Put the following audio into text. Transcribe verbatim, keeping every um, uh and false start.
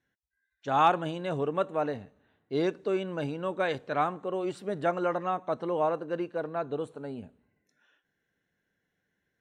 چار مہینے حرمت والے ہیں، ایک تو ان مہینوں کا احترام کرو، اس میں جنگ لڑنا، قتل و غارت گری کرنا درست نہیں ہے۔